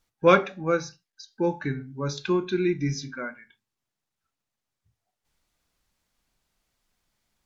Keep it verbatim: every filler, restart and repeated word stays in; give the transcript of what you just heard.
What was spoken was totally disregarded.